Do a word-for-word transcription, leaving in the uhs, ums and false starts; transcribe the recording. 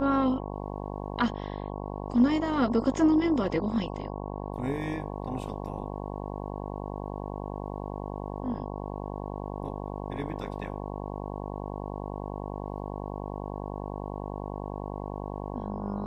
は、あ、この間部活のメンバーでご飯行ったよ。ええー、楽しかった？うん。あ、エレベーター来たよ。あの